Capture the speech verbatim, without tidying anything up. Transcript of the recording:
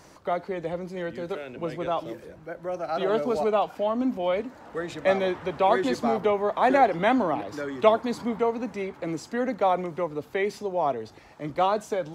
God created the heavens and the earth. The earth was without. Yeah, brother, I the don't earth know was what. without form and void. Where's your Bible? And the, the darkness moved over. I had it memorized. No, no, darkness didn't. moved over the deep, and the Spirit of God moved over the face of the waters. And God said,